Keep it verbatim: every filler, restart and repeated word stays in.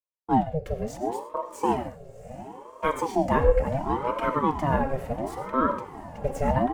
Tourismus Ziel. Herzlichen Dank an die Olympic Academy Tage für den Support. Speziell an